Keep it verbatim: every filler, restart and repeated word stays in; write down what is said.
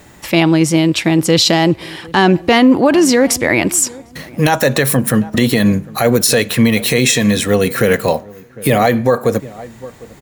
families in transition. Um, Ben, what is your experience? Not that different from Deacon. I would say communication is really critical. You know, I work with a